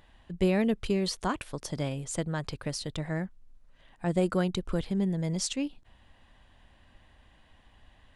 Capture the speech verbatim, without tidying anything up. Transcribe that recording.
"The Baron appears thoughtful today," said Monte Cristo to her. "Are they going to put him in the ministry?"